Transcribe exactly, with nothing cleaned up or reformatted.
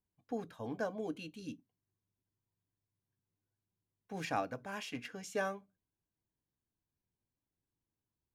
不同的目的地。不少的巴士车厢，